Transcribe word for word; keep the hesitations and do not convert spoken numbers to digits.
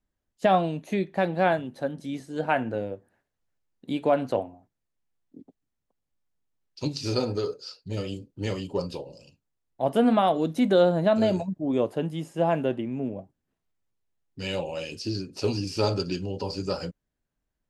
像去看看成吉思汗的衣冠冢，成吉思汗的没有衣没有衣冠冢哎。哦，真的吗？我记得很像内对，蒙古有成吉思汗的陵墓啊。没有哎。其实成吉思汗的陵墓到现在还